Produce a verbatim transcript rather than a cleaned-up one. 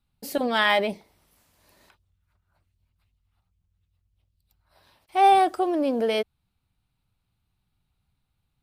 Su Mari. Eh, come in inglese.